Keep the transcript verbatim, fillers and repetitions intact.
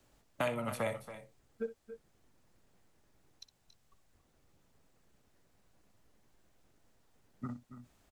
ايوه انا فاهم.